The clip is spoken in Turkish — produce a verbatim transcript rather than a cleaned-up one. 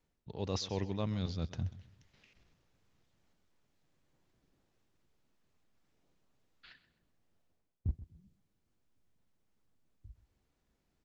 O da sorgulanmıyor zaten.